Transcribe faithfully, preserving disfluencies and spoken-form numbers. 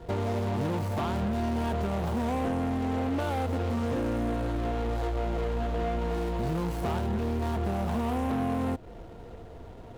You'll find me at the home of the brave. You'll find me at the home.